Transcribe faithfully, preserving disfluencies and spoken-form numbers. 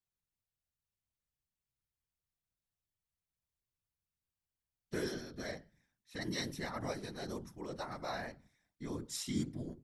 对对对，仙剑奇侠传现在都出了大概有七部，